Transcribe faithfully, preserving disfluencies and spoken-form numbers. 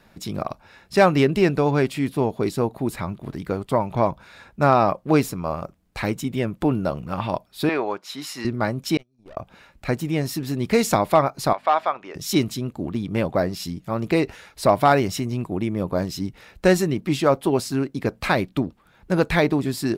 像联电都会去做回收库藏股的一个状况，那为什么台积电不能呢？所以我其实蛮建议啊，台积电是不是你可以少放少发放点现金股利没有关系，然后你可以少发点现金股利没有关系，但是你必须要做出一个态度，那个态度就是